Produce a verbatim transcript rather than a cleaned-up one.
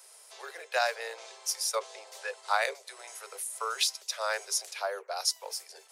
we're going to dive into something that I am doing for the first time this entire basketball season.